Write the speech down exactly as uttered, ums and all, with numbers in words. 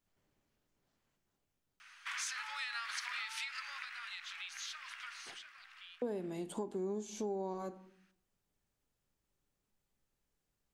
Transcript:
对，没错，比如说。